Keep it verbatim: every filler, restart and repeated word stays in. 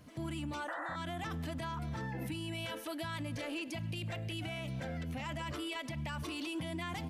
पूरी मारो मार रखदा फीमे अफगान जही जट्टी पट्टी वे फायदा किया जट्टा फीलिंग ना